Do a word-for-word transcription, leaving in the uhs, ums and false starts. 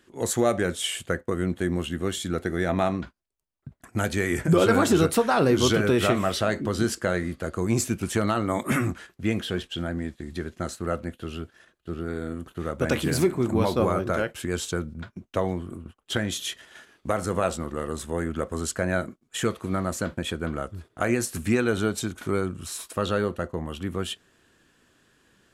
osłabiać, tak powiem, tej możliwości, dlatego ja mam nadzieję, no ale że, właśnie, że co dalej, bo że tutaj się... marszałek pozyska i taką instytucjonalną większość, przynajmniej tych dziewiętnastu radnych, którzy, który, która będzie takich zwykłych głosowań, mogła, tak, tak? jeszcze tą część bardzo ważną dla rozwoju, dla pozyskania środków na następne siedem lat. A jest wiele rzeczy, które stwarzają taką możliwość.